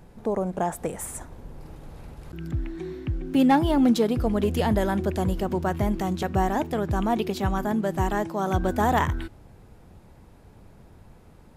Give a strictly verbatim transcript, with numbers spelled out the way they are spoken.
turun drastis. Pinang yang menjadi komoditi andalan petani Kabupaten Tanjab Barat, terutama di Kecamatan Betara, Kuala Betara,